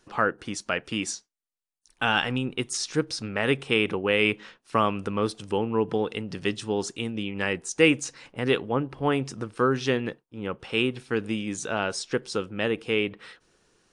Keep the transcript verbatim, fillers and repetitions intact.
apart piece by piece. Uh, I mean, it strips Medicaid away from the most vulnerable individuals in the United States. And at one point, the version, you know, paid for these uh, strips of Medicaid